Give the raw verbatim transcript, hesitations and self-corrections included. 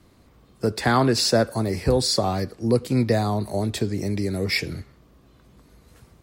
The town is set on a hillside looking down onto the Indian Ocean.